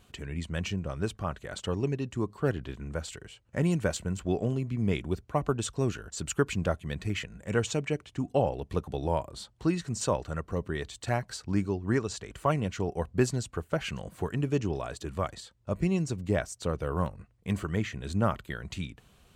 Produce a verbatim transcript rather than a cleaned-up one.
Opportunities mentioned on this podcast are limited to accredited investors. Any investments will only be made with proper disclosure, subscription documentation, and are subject to all applicable laws. Please consult an appropriate tax, legal, real estate, financial, or business professional for individualized advice. Opinions of guests are their own. Information is not guaranteed.